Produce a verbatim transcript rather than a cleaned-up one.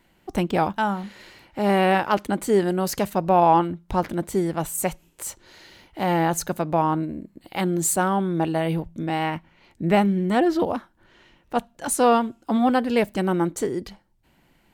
tänker jag. Ja. Eh, alternativen att skaffa barn på alternativa sätt. Eh, att skaffa barn ensam eller ihop med vänner och så. För att, alltså, om hon hade levt i en annan tid